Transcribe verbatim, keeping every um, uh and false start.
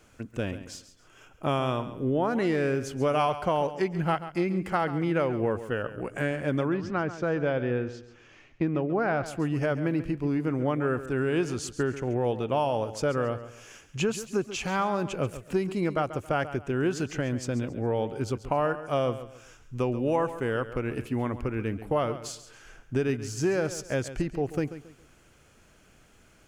things. Um, one is what I'll call incognito warfare. And the reason I say that is, in the West, where you have many people who even wonder if there is a spiritual world at all, et cetera, just the challenge of thinking about the fact that there is a transcendent world is a part of the warfare, put it, if you want to put it in quotes, that exists as people think